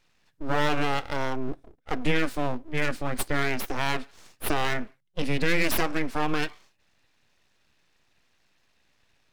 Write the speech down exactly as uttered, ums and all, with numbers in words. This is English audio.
what a, um, a beautiful, beautiful experience to have. So if you do get something from it,